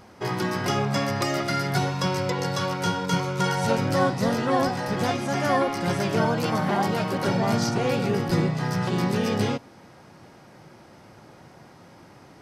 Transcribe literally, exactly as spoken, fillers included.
その手の下り坂を風よりも早く飛ばしてゆく君に